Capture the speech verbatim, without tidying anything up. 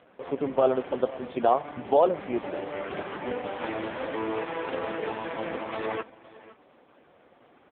కుటుంబాలను సందర్శించిన వాలంటీర్లు.